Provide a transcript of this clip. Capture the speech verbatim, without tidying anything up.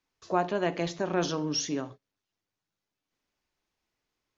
quatre d'aquesta resolució.